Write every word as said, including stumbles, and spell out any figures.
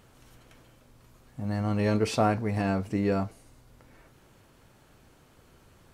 And then on the underside we have the uh,